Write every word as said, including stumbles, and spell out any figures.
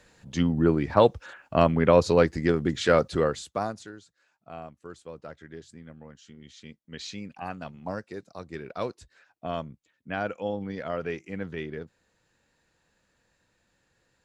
do really help. Um, we'd also like to give a big shout out to our sponsors. Um, first of all, Doctor Dish, the number one machine, machine on the market. I'll get it out. Um, not only are they innovative,